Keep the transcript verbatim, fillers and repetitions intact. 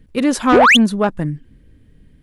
It is Harlequin's weapon.